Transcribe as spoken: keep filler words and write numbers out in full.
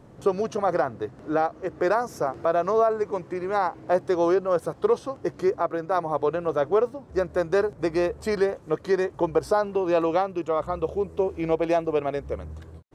son mucho más grandes. La esperanza para no darle continuidad a este gobierno desastroso es que aprendamos a ponernos de acuerdo y a entender de que Chile nos quiere conversando, dialogando y trabajando juntos y no peleando permanentemente.